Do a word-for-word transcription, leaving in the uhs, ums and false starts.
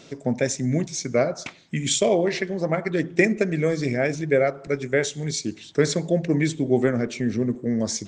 que acontece em muitas cidades, e só hoje chegamos à marca de oitenta milhões de reais liberados para diversos municípios. Então esse é um compromisso do governo Ratinho Júnior com a cidade.